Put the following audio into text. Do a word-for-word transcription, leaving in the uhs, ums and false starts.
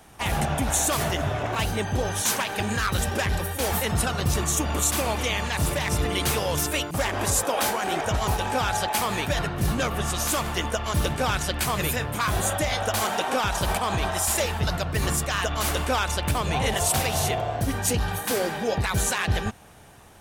Do something, lightning bolt, striking knowledge back and forth. Intelligence, superstorm, damn, that's faster than yours. Fake rappers start running, the undergods are coming. Better be nervous or something, the undergods are coming. If hip-hop is dead, the undergods are coming. To save it, look up in the sky, the undergods are coming. In a spaceship, we take you for a walk outside the